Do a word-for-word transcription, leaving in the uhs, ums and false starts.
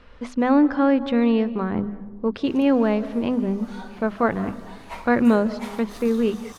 This melancholy journey of mine will keep me away from England for a fortnight, or at most for three weeks.